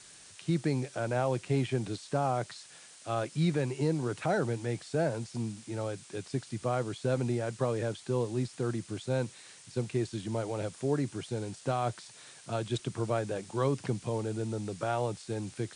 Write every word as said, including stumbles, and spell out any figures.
keeping an allocation to stocks, uh, even in retirement, makes sense. And, you know, at, at sixty-five or seventy, I'd probably have still at least thirty percent. In some cases, you might want to have forty percent in stocks uh, just to provide that growth component, and then the balance in fixed